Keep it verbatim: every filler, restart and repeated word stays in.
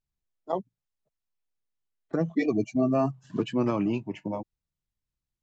Não, tranquilo, vou te mandar, vou te mandar o link, vou te mandar